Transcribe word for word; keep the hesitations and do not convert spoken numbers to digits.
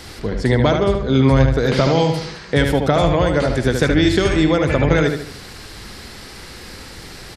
Pues, sin embargo, no est estamos enfocados, ¿no?, en garantizar el servicio y bueno, estamos realizando